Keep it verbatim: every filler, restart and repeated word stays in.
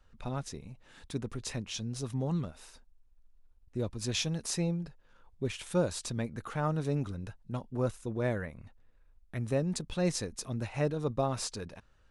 party to the pretensions of Monmouth. The opposition, it seemed, wished first to make the crown of England not worth the wearing, and then to place it on the head of a bastard